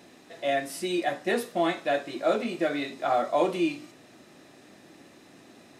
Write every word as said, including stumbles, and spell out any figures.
and see at this point that the O D W, uh, O D